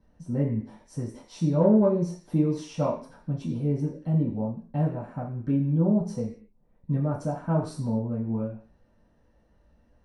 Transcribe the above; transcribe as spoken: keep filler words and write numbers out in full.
Lynn says she always feels shocked when she hears of anyone ever having been naughty, no matter how small they were.